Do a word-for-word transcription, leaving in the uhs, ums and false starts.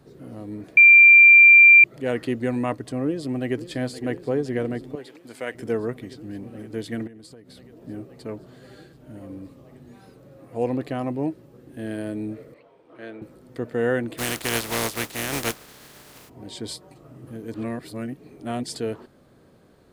Um, got to keep giving them opportunities, and when they get the chance to make plays, they got to make the plays. The fact that they're rookies, I mean, there's going to be mistakes, you know. So um, hold them accountable and and prepare and communicate as well as we can. But it's just it's no nonsense to